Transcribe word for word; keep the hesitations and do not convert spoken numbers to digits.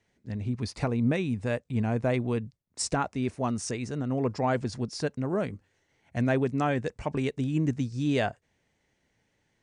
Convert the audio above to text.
and he was telling me that, you know, they would start the F one season and all the drivers would sit in a room and they would know that probably at the end of the year,